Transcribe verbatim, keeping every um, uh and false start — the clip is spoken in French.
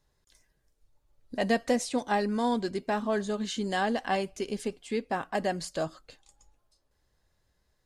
L'adaptation allemande des paroles originales a été effectuée par Adam Storck.